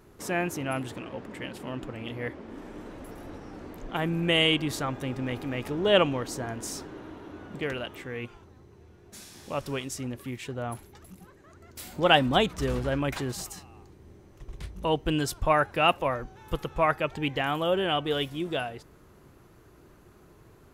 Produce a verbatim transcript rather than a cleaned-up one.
sense. You know, I'm just going to open transform, putting it here. I may do something to make it make a little more sense. Get rid of that tree. We'll have to wait and see in the future, though. What I might do is I might just open this park up, or put the park up to be downloaded, and I'll be like, you guys,